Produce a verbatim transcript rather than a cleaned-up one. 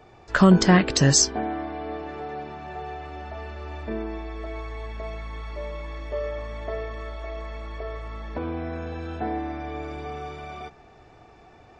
Contact us.